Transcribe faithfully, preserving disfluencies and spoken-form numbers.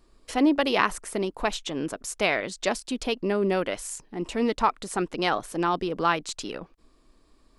If anybody asks any questions upstairs, just you take no notice, and turn the talk to something else, and I'll be obliged to you.